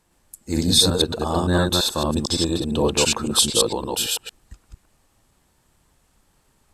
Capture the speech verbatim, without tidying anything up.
Elisabeth Ahnert war Mitglied im Deutschen Künstlerbund.